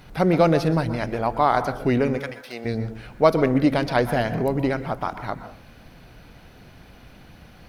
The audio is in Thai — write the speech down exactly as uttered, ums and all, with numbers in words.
ถ้ามีก้อนเนื้อชิ้นใหม่เนี่ยเดี๋ยวเราก็อาจจะคุยเรื่องนี้กันอีกทีนึงว่าจะเป็นวิธีการฉายแสงหรือว่าวิธีการผ่าตัดครับ